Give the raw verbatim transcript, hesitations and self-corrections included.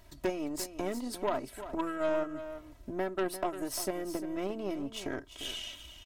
Baines and his wife were um, members of the Sandemanian Church.